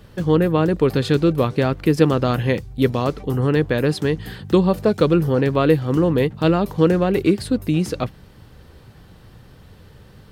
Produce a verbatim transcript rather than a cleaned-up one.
होने वाले पुरतशद्दुद वाक़यात के ज़िम्मेदार हैं। ये बात उन्होंने पेरिस में दो हफ्ता कबल होने वाले हमलों में हलाक होने वाले एक सौ तीस